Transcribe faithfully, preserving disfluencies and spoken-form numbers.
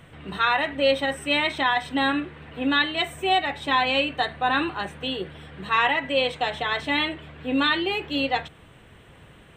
भारतदेशस्य शासनं हिमालयस्य रक्षायै तत्परम् अस्ति। भारत देश का शासन हिमालय की रक्षा